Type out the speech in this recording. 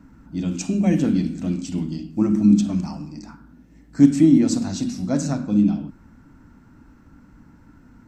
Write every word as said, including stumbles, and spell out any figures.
이런 총괄적인 그런 기록이 오늘 본문처럼 나옵니다. 그 뒤에 이어서 다시 두 가지 사건이 나옵니다.